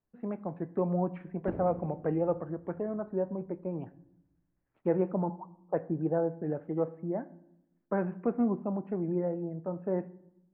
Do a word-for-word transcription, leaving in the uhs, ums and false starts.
sí me conflictó mucho, siempre estaba como peleado porque pues era una ciudad muy pequeña y había como muchas actividades de las que yo hacía, pero después me gustó mucho vivir ahí, entonces